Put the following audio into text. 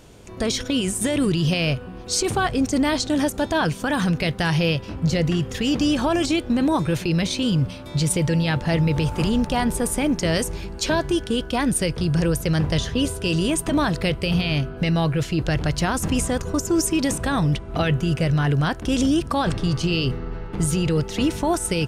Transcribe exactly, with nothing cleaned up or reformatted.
तशखीस जरूरी है। शिफा इंटरनेशनल अस्पताल फराहम करता है जदीद थ्री डी होलोजिक मेमोग्राफी मशीन, जिसे दुनिया भर में बेहतरीन कैंसर सेंटर्स छाती के कैंसर की भरोसेमंद तशखीस के लिए इस्तेमाल करते हैं। मेमोग्राफी पर पचास फीसद खुसूसी डिस्काउंट और दीगर मालूमात के लिए कॉल कीजिए जीरो थ्री फोर सिक्स